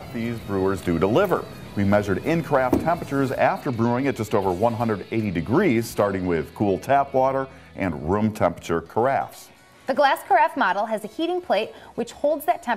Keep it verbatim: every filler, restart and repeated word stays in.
these brewers do deliver. We measured in-craft temperatures after brewing at just over one hundred eighty degrees, starting with cool tap water and room temperature carafes. The glass carafe model has a heating plate which holds that temperature